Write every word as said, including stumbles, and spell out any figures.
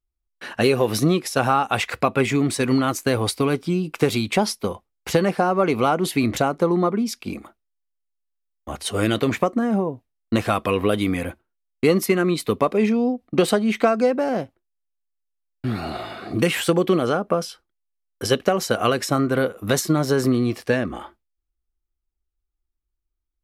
A jeho vznik sahá až k papežům sedmnáctého století, kteří často přenechávali vládu svým přátelům a blízkým. A co je na tom špatného? Nechápal Vladimír. Jen si na místo papežů dosadíš K G B. Hmm, jdeš v sobotu na zápas? Zeptal se Alexandr ve snaze změnit téma.